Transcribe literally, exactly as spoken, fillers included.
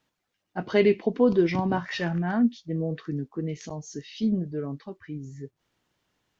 Après les propos de Jean-Marc Germain qui démontrent une connaissance fine de l'entreprise.